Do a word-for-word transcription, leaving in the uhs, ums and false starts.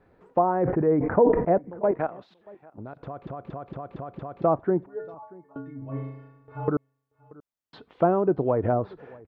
five today, Coke at the White House. I'm not talking, talk, talk, talk, talk, talk, soft drink. Powder found at the White House.